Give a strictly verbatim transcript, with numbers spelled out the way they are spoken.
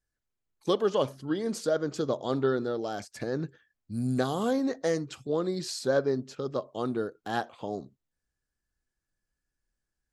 Clippers are three and seven to the under in their last ten, nine and twenty-seven to the under at home.